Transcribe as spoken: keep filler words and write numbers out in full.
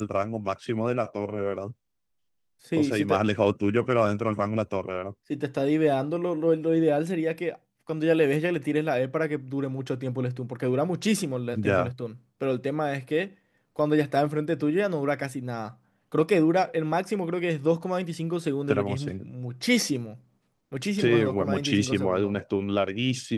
el rango máximo de la torre, ¿verdad? Sí, o sea, si y te, más alejado tuyo, pero adentro del rango de la torre, ¿verdad? si te está diveando, lo, lo, lo ideal sería que cuando ya le ves, ya le tires la E para que dure mucho tiempo el stun, porque dura muchísimo el tiempo el Ya, stun. Pero el tema es que cuando ya está enfrente tuyo ya no dura casi nada. Creo que dura, el máximo creo que es dos coma veinticinco segundos, lo que es mu- cero coma cinco. muchísimo. Muchísimo es Sí, bueno, dos coma veinticinco muchísimo. Hay un segundos. stun larguísimo.